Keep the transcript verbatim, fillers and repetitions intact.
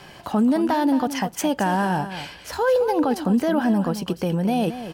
걷는다는 것 자체가 서 있는 걸 전제로 하는 것이기 때문에